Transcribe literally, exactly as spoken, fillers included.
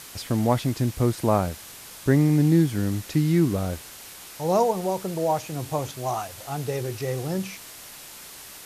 That's from Washington Post Live, bringing the newsroom to you live. Hello and welcome to Washington Post Live. I'm David J. Lynch.